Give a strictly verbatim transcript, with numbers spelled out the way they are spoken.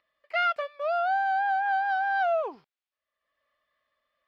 Gotta move.